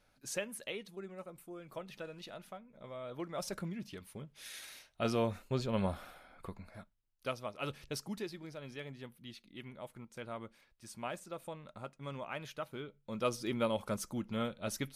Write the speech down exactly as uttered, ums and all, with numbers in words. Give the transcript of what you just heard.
Sense eight wurde mir noch empfohlen, konnte ich leider nicht anfangen, aber wurde mir aus der Community empfohlen. Also muss ich auch nochmal gucken, ja. Das war's. Also das Gute ist übrigens an den Serien, die ich, die ich eben aufgezählt habe, das meiste davon hat immer nur eine Staffel und das ist eben dann auch ganz gut, ne? Es gibt